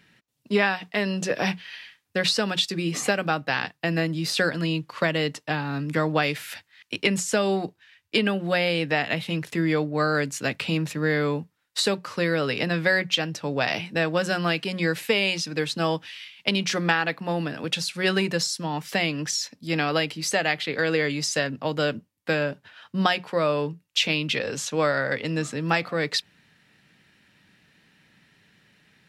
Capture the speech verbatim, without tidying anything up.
Yeah, and uh, there's so much to be said about that. And then you certainly credit um, your wife in so in a way that I think through your words that came through so clearly in a very gentle way. That wasn't like in your face. There's no any dramatic moment, which is really the small things. You know, like you said actually earlier, you said all the the micro changes or in this micro experience.